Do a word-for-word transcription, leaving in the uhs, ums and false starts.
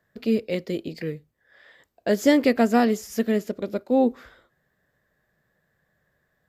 этой игры. Оценки оказались за Callisto Protocol